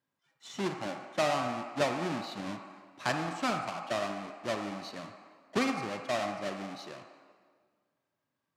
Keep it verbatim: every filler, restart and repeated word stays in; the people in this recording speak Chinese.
系统照样要运行，排名算法照样要运行，规则照样在运行。